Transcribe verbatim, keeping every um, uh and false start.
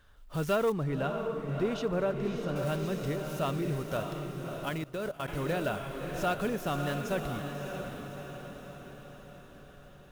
हजारो महिला देशभरातील संघांमध्ये सामील होतात आणि दर आठवड्याला साखळी सामन्यांसाठी